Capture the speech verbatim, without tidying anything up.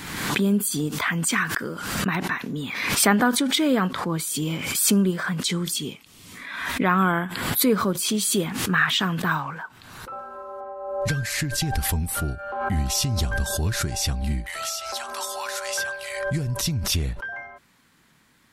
编辑谈价格买版面，想到就这样妥协，心里很纠结。然而最后期限马上到了。让世界的丰富与信仰的活水相遇，与信仰的活水相遇，愿境界